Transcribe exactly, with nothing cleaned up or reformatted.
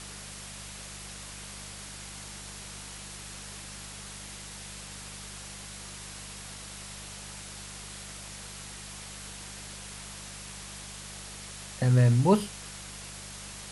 تمام، بص